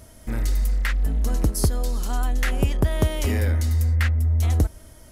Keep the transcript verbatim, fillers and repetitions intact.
Working so hard lately. Yeah.